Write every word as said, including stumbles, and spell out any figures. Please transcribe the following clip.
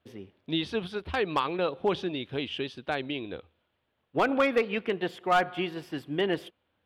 你是不是太忙了，或是你可以随时待命呢？ One way that you can describe Jesus' ministry